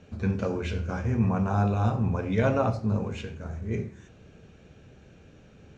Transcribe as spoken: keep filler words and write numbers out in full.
अत्यंत आवश्यक आहे. मनाला मर्यादा असणं आवश्यक आहे.